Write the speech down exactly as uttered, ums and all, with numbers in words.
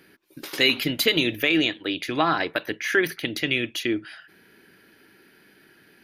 They continued valiantly to lie, but the truth continued to